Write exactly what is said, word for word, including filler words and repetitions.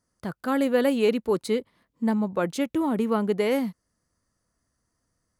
தக்காளி விலை ஏறிப் போச்சு, நம்ம பட்ஜெட்டும் அடி வாங்குதே.